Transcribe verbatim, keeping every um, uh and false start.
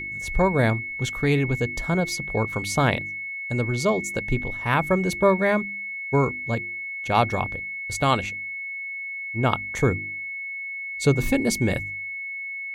This program was created with a ton of support from science, and the results that people have from this program were, like, jaw-dropping, astonishing. Not true. So the fitness myth